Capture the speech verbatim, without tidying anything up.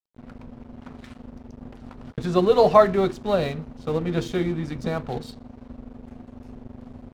which is a little hard to explain, so let me just show you these examples.